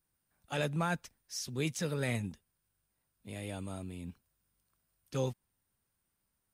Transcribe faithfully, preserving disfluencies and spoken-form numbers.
על אדמת סוויצרלנד. מי היה מאמין? טוב.